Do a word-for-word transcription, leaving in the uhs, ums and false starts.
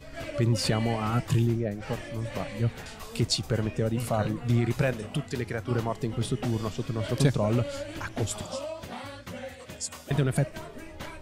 pensiamo a Thrilling Anchor, non sbaglio, che ci permetteva di far, di riprendere tutte le creature morte in questo turno sotto il nostro controllo, sì, a costo. È un effetto